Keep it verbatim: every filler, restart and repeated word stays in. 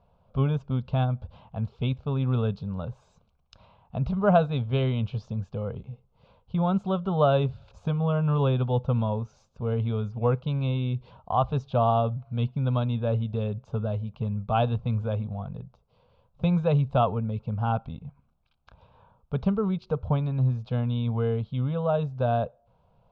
Buddhist Boot Camp, and Faithfully Religionless. And Timber has a very interesting story. He once lived a life similar and relatable to most, where he was working a office job, making the money that he did so that he can buy the things that he wanted, things that he thought would make him happy. But Timber reached a point in his journey where he realized that